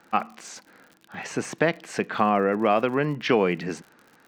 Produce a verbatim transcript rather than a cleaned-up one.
But I suspect Sakara rather enjoyed his